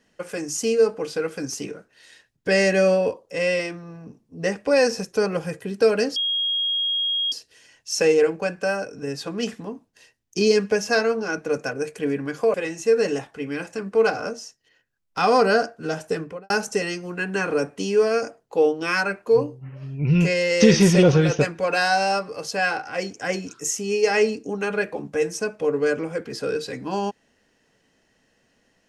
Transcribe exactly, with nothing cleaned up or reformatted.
ofensiva por ser ofensiva. Pero em, después estos, los escritores se dieron cuenta de eso mismo y empezaron a tratar de escribir mejor. A diferencia de las primeras temporadas, ahora las temporadas tienen una narrativa con arco Ujú. Sí, que sí, sí, los he según la visto. temporada, o sea, hay, hay, sí hay una recompensa por ver los episodios en orden